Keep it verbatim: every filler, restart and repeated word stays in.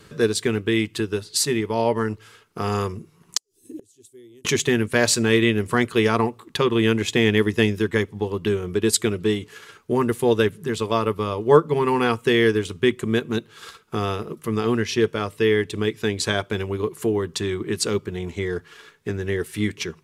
that it's going to be to the city of Auburn. Um, it's just very interesting and fascinating, and frankly, I don't totally understand everything that they're capable of doing, but it's going to be wonderful. They've, there's a lot of uh, work going on out there. There's a big commitment uh, from the ownership out there to make things happen, and we look forward to its opening here in the near future.